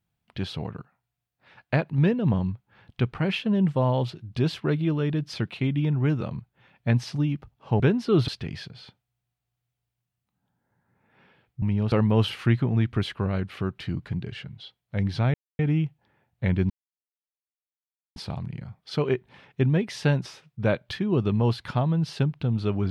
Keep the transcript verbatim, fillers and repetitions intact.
disorder. At minimum, depression involves dysregulated circadian rhythm and sleep homeostasis. Meals are most frequently prescribed for two conditions: anxiety and insomnia. So it, it makes sense that two of the most common symptoms of